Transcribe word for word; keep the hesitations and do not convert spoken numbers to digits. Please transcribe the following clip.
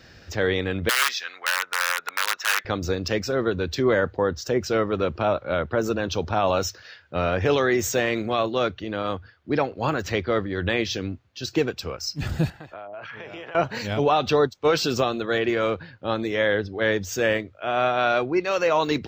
An invasion where the, the military comes in, takes over the two airports, takes over the uh, presidential palace. Uh, Hillary's saying, well, look, you know, we don't want to take over your nation. Just give it to us. uh, yeah. You know? Yeah. While George Bush is on the radio, on the airwaves saying, uh, we know they all need